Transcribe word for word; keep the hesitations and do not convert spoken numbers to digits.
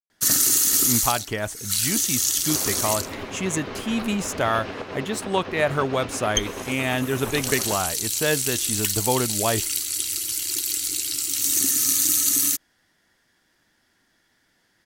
podcast, Juicy Scoop they call it. She is a T V star. I just looked at her website and there's a big, big lie. It says that she's a devoted wife.